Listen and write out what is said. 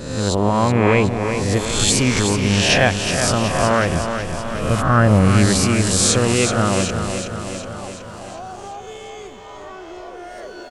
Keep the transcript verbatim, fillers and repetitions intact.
There was a long wait, as if procedure were being checked by some authority. But finally he received a surly acknowledgement.